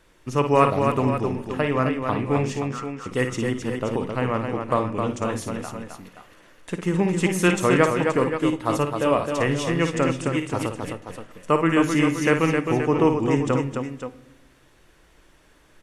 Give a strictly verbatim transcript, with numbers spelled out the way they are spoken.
문서부와 노동부, 타이완 방공식 그게 진입했다고 타이완 국방부는 전했습니다. 특히 훔식스 전략폭격기 다섯 대와 젠 십육 전투기 다섯 대, 더블유지 칠 보고도 무인정